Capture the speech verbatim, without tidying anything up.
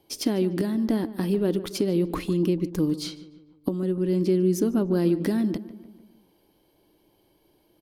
kya Uganda ahi barikukirayo kuhinga ebitookye omuri burengyerwa izooba bwa Uganda.